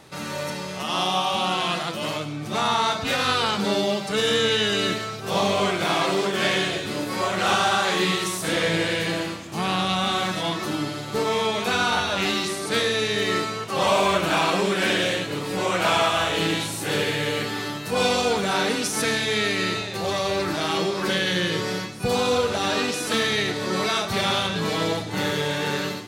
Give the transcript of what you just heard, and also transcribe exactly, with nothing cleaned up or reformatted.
À la tonne va bien monter, oh là oulé, nous voilà hisser. Un grand coup pour la hisser, oh là oulé, nous voilà hisser. Pour la hisser, oh là oulé, pour la hisser, pour la bien monter.